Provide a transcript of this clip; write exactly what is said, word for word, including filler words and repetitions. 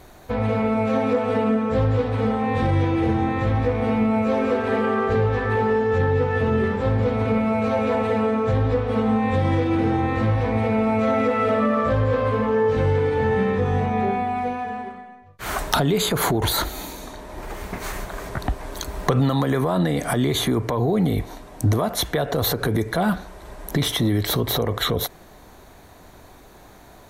Алеся Фурс. Пад намаляванай Алесію пагоняй двадцать пятого сакавіка тысяча девятьсот сорок шостого